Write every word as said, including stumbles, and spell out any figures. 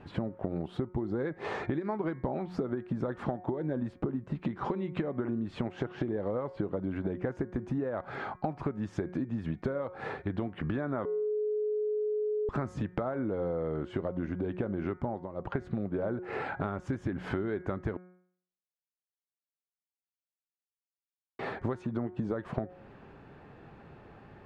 qu'on se posait. Élément de réponse avec Isaac Franco, analyste politique et chroniqueur de l'émission Cherchez l'erreur sur Radio Judaïka. C'était hier entre dix-sept et dix-huit heures et donc bien avant principal euh, sur Radio Judaïka, mais je pense dans la presse mondiale, un cessez-le-feu est interrompu. Voici donc Isaac Franco.